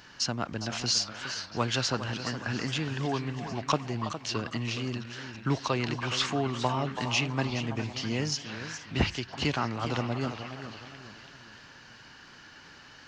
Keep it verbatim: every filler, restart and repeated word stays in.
سماء بالنفس والجسد. هالإنجيل اللي هو من مقدمة إنجيل لوقا اللي بيوصفوه البعض إنجيل مريم بامتياز، بيحكي كتير عن العذراء مريم.